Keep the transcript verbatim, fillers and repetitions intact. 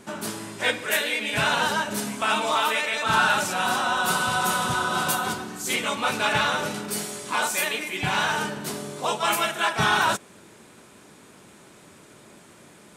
En preliminar, vamos a ver qué pasa. Si nos mandarán a semifinal o para nuestra casa.